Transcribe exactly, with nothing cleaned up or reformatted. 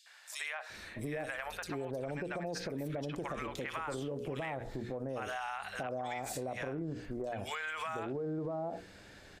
Días, días, sí, verdaderamente estamos tremendamente satisfechos por lo que va a suponer para la, para provincia, la provincia de Huelva, de Huelva